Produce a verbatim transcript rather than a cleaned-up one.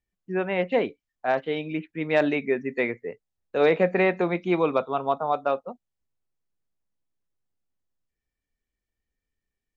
সিজনে এসেই আহ, সেই ইংলিশ প্রিমিয়ার লিগ জিতে গেছে। তো এক্ষেত্রে তুমি কি বলবা, তোমার মতামত দাও তো।